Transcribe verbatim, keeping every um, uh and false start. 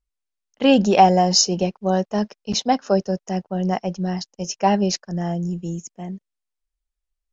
Régi ellenségek voltak, és megfojtották volna egymást egy kávéskanálnyi vízben.